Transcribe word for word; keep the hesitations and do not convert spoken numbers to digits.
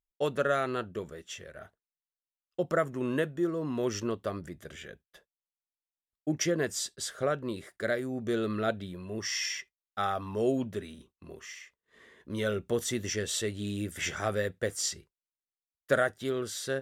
od rána do večera. Opravdu nebylo možno tam vydržet. Učenec z chladných krajů byl mladý muž a moudrý muž. Měl pocit, že sedí v žhavé peci. Tratil se